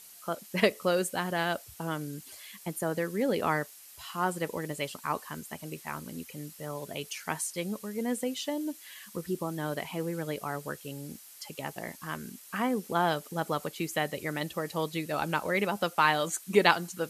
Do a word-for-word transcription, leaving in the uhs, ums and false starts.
cl- close that up. Um, and so there really are positive organizational outcomes that can be found when you can build a trusting organization where people know that, hey, we really are working together. Um, I love, love, love what you said that your mentor told you, though. I'm not worried about the files. Get out into the